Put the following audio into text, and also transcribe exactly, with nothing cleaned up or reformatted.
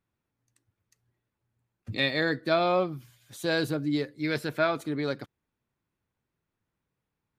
Yeah, Eric Dove says of the U S F L, it's going to be like a